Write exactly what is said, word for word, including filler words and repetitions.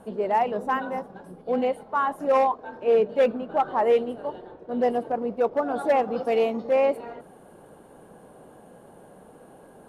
Cordillera de los Andes, un espacio eh, técnico académico donde nos permitió conocer diferentes